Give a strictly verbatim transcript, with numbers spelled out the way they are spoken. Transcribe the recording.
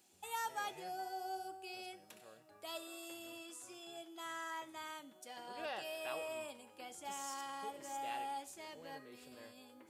Look at that. That one. Just completely static. Cool animation there.